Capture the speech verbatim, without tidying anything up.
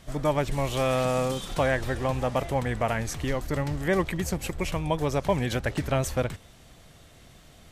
budować może to, jak wygląda Bartłomiej Barański, o którym wielu kibiców, przypuszczam, mogło zapomnieć, że taki transfer